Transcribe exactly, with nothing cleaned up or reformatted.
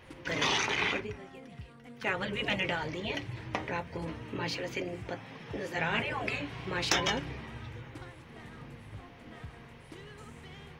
अभी तो ये देखिए चावल भी मैंने डाल दिए हैं और आपको माशाल्लाह से नज़र आ रहे होंगे माशाल्लाह।